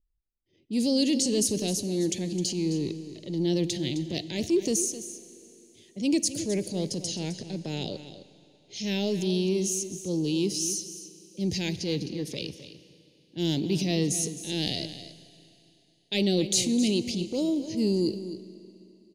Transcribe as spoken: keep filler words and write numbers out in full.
You've alluded to this with us when we were talking to you at another time, but I think this, I think it's critical to talk about how these beliefs impacted your faith. Um, because uh, I know too many people who